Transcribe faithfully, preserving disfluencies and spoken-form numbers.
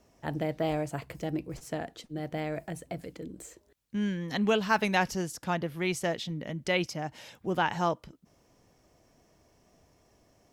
and they're there as academic research, and they're there as evidence. Mm, and will having that as kind of research and, and data, will that help